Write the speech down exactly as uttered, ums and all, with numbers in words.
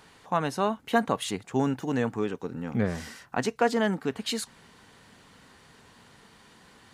포함해서 피안타 없이 좋은 투구 내용 보여줬거든요. 네. 아직까지는 그 텍시스